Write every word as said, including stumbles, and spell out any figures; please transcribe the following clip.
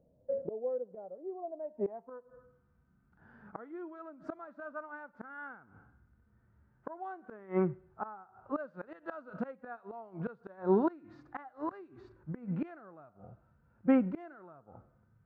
the Word of God. Are you willing to make the effort? Are you willing? Somebody says, I don't have time. For one thing, uh, listen, it doesn't take that long just to at least, at least, beginner level, beginner level,